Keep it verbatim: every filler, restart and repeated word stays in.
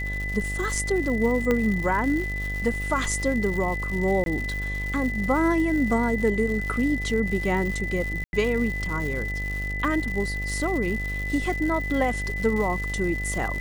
The faster the Wolverine ran, the faster the rock rolled, and by and by the little creature began to get very tired, and was sorry he had not left the rock to itself.